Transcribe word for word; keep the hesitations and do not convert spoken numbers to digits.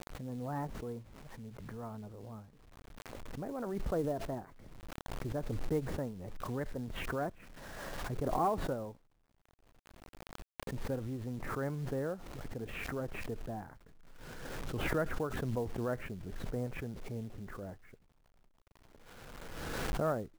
And then lastly, I need to draw another line. You might want to replay that back, because that's a big thing, that grip and stretch. I could also, instead of using trim there, I could have stretched it back. So stretch works in both directions, expansion and contraction. Alright,